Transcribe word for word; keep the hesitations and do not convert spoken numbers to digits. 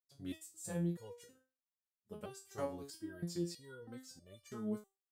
meets Sami culture. The best travel experiences here mix nature with